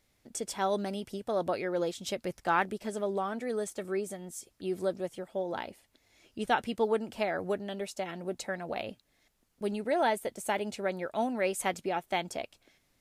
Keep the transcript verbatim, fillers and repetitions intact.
to tell many people about your relationship with God because of a laundry list of reasons you've lived with your whole life. You thought people wouldn't care, wouldn't understand, would turn away. When you realized that deciding to run your own race had to be authentic,